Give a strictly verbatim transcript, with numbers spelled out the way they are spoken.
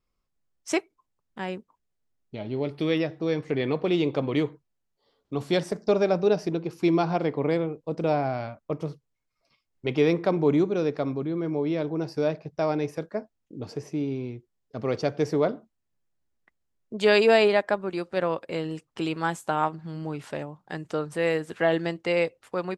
Sí, ahí. Ya, yo igual tuve, ya estuve en Florianópolis y en Camboriú. No fui al sector de las dunas, sino que fui más a recorrer otra, otros. Me quedé en Camboriú, pero de Camboriú me moví a algunas ciudades que estaban ahí cerca. No sé si aprovechaste eso igual. Yo iba a ir a Camboriú, pero el clima estaba muy feo. Entonces, realmente fue muy